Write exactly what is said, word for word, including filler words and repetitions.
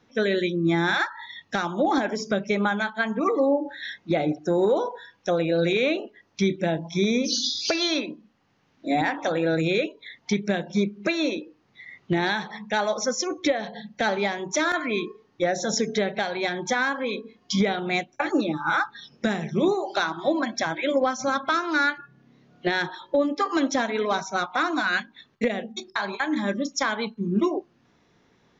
kelilingnya, kamu harus bagaimanakan dulu, yaitu keliling dibagi pi. Ya, keliling dibagi pi. Nah, kalau sesudah kalian cari, ya sesudah kalian cari diameternya, baru kamu mencari luas lapangan. Nah, untuk mencari luas lapangan, berarti kalian harus cari dulu